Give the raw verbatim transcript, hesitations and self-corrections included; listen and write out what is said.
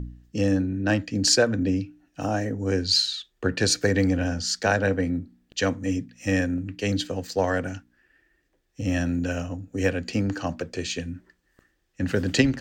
In nineteen seventy, I was participating in a skydiving jump meet in Gainesville, Florida, and uh, we had a team competition. And for the team